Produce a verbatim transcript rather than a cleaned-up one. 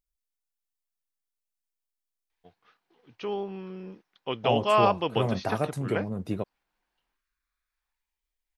어, 좀, 어, 어, 너가 좋아. 한번 먼저 그러면 나 시작해 같은 볼래? 경우는 네가